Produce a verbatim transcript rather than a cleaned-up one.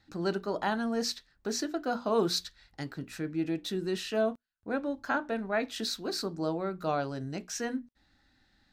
political analyst, Pacifica host, and contributor to this show, rebel cop and righteous whistleblower Garland Nixon,